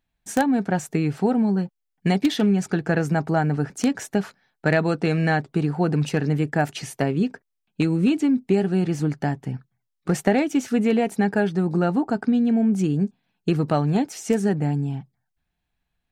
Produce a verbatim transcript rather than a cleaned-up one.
Самые простые формулы, напишем несколько разноплановых текстов, поработаем над переходом черновика в чистовик и увидим первые результаты. Постарайтесь выделять на каждую главу как минимум день и выполнять все задания.